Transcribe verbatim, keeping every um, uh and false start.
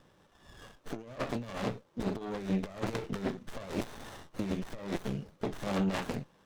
Throughout the night, the boy invaded the place, he told them, to find nothing.